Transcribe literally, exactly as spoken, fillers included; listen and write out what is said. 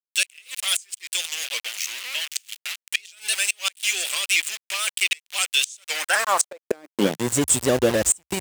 Francis Les Tourneaux, bonjour. Des jeunes de Maniwaki au rendez-vous pan-québécois de secondaire en spectacle. Les étudiants de la Cité